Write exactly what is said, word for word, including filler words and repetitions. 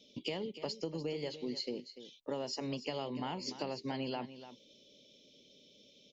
Miquel, pastor d'ovelles vull ser, però de Sant Miquel al març, que les mani l'amo.